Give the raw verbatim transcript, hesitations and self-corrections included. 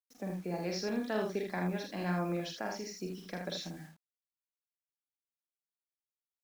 existenciales suelen producir cambios en la homeostasis psíquica personal.